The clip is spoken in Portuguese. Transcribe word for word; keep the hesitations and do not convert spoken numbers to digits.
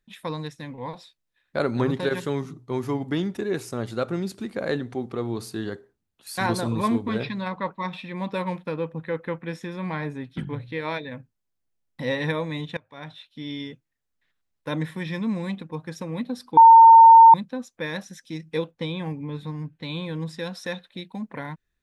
te falando desse negócio. Cara, Dá vontade Minecraft é de. um, jo- é um jogo bem interessante. Dá pra me explicar ele um pouco pra você, já que se Ah, você não, não vamos souber. continuar com a parte de montar o computador, porque é o que eu preciso mais aqui. Porque, olha, é realmente a parte que tá me fugindo muito, porque são muitas coisas, muitas peças que eu tenho, algumas eu não tenho, eu não sei ao certo o que comprar.